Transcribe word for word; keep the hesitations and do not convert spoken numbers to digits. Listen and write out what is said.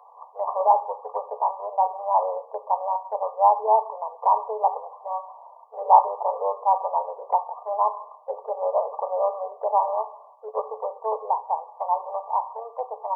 Mejorar, por supuesto, también la línea de cercanía ferroviaria con Alicante y la conexión del AVE con Lorca, con Almería y Cartagena, el corredor, el corredor mediterráneo y, por supuesto, las TARS. Son algunos asuntos que son